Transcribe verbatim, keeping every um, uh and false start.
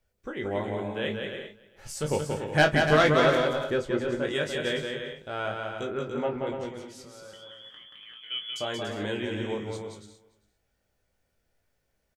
Pretty long day. So, so happy Pride Month. Yes, we just met yesterday. Uh, the, the, the month when Jesus signed the humanity of the